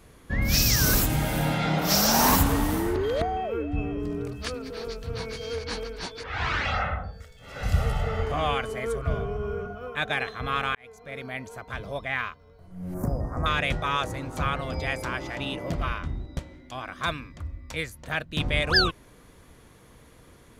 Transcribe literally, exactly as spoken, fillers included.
गौर से सुनो, अगर हमारा एक्सपेरिमेंट सफल हो गया तो हमारे पास इंसानों जैसा शरीर होगा और हम इस धरती पे रूल